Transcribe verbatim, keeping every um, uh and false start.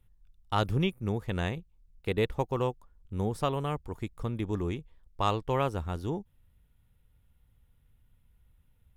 আধুনিক নৌসেনাই কেডেটসকলক নৌচালনাৰ প্ৰশিক্ষণ দিবলৈ পাল-তৰা জাহাজো